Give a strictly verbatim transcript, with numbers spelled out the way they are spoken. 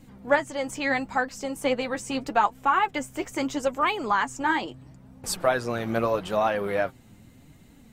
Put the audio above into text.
Residents here in Parkston say they received about five to six inches of rain last night. Surprisingly, middle of July, we have